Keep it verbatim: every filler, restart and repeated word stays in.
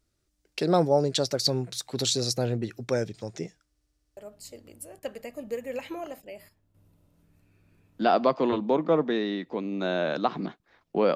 keď mám voľný čas, tak som skutočne sa snažím byť úplne vypnutý. جربتش البيتزا؟ طب بتاكل برجر لحمة ولا فراخ؟ لا باكل البرجر بيكون آه، لحمة و-